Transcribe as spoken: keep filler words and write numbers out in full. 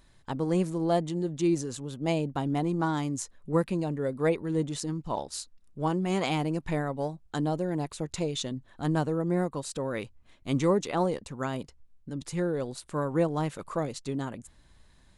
I believe the legend of Jesus was made by many minds working under a great religious impulse. One man adding a parable, another an exhortation, another a miracle story, and George Eliot to write, "The materials for a real life of Christ do not exist."